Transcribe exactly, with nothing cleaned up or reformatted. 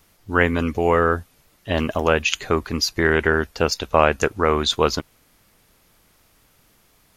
Raymond Boyer, an alleged co-conspirator, testified that Rose wasn't